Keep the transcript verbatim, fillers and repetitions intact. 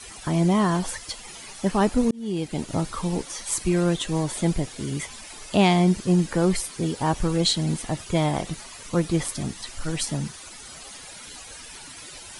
I am asked if I believe in occult spiritual sympathies and in ghostly apparitions of dead or distant persons.